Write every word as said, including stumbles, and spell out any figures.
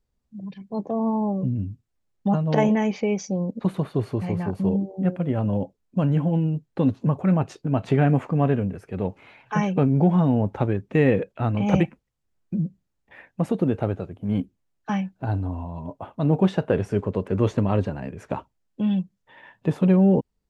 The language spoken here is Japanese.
なるほど。うん。もったいあの、ない精神みそうそうそうそうそうそたいな。うそう。やっぱん。りあの、まあ、日本との、まあ、これまあ、ち、まあ、違いも含まれるんですけど、やっはい。ぱりご飯を食べて、あの、食べ、ええ、まあ、外で食べたときに、はい。あの、まあ、残しちゃったりすることってどうしてもあるじゃないですか。うん。で、それを